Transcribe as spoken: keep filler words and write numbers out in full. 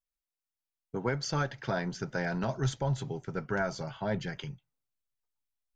The website claims that they are not responsible for the browser hijacking.